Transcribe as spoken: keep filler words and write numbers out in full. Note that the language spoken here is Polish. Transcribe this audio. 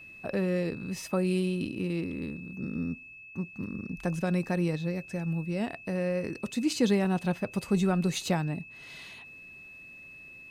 w swojej tak zwanej karierze, jak to ja mówię. Oczywiście, że ja natrafia, podchodziłam do ściany.